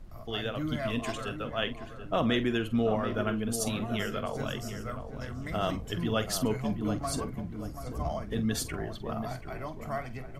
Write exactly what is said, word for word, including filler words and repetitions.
hopefully that'll keep you interested, that like, oh, maybe there's more that I'm going to see in here that I'll like. Um, if you like smoking boots and, and mystery as well. I don't try to get